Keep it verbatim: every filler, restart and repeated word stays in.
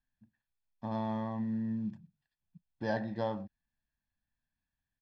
Ähm, bergiger,